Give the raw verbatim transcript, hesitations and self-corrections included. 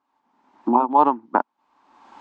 Mor morum ben